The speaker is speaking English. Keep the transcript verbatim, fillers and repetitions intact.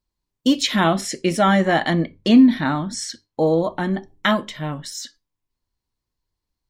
Each house is either an in-house or an outhouse.